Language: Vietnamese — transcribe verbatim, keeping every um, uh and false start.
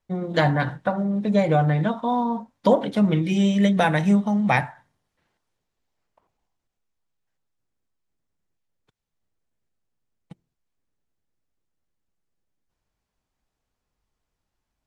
Ừ, Đà Nẵng trong cái giai đoạn này nó có tốt để cho mình đi lên Bà Nà Hills không bạn?